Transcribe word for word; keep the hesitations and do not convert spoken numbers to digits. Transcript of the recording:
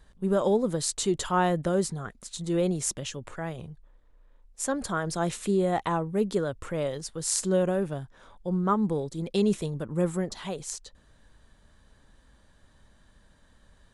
We were all of us too tired those nights to do any special praying. Sometimes I fear our regular prayers were slurred over or mumbled in anything but reverent haste.